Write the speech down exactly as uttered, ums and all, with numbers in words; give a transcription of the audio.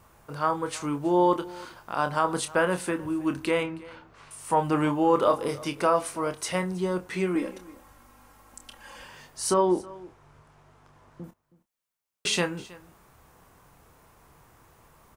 and how much reward and how much benefit we would gain from the reward of i'tikaf for a ten year period. So